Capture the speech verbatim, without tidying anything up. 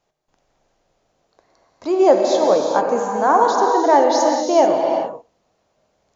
Привет, Джой, а ты знала, что ты нравишься Сберу?